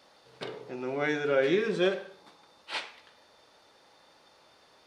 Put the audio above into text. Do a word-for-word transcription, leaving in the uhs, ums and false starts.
And the way that I use it